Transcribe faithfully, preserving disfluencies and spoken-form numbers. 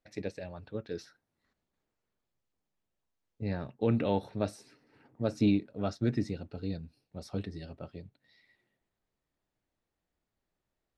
sie, dass der Mann tot ist. Ja, und auch, was, was sie, was würde sie reparieren? Was sollte sie reparieren?